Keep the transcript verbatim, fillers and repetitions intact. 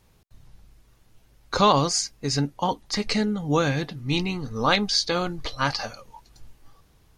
Kos is an Oktitkan word meaning limestone plateau.